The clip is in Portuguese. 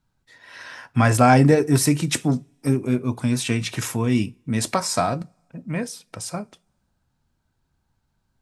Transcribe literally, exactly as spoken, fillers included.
Mas lá ainda, eu sei que, tipo, eu, eu eu conheço gente que foi mês passado. Mês passado?